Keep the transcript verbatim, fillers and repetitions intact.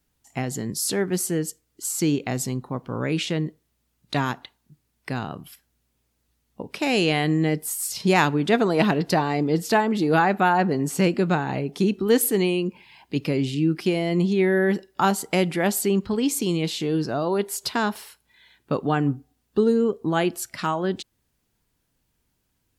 as in services, C as in corporation, dot gov. Okay, and it's, yeah, we're definitely out of time. It's time to high five and say goodbye. Keep listening because you can hear us addressing policing issues. Oh, it's tough. But when Blue Lights College